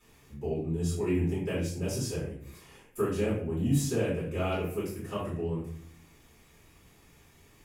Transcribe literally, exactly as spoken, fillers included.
boldness or even think that it's necessary. For example, when you said that God afflicts the comfortable and